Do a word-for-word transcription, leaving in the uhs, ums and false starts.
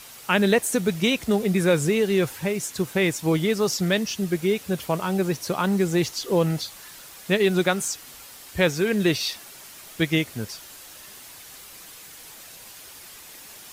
eine letzte Begegnung in dieser Serie Face to Face, wo Jesus Menschen begegnet von Angesicht zu Angesicht und ja, ihnen so ganz persönlich begegnet.